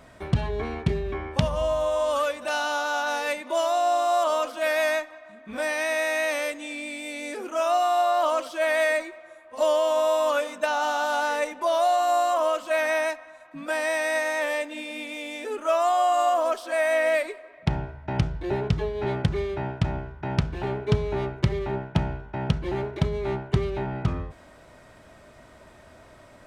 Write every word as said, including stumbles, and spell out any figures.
Ой, дай Боже мені грошей, ой, дай Боже мені грошей.